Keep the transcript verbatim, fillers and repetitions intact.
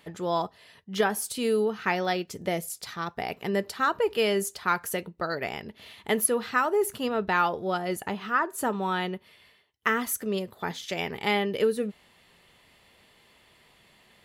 schedule just to highlight this topic. And the topic is toxic burden. And so how this came about was I had someone ask me a question, and it was a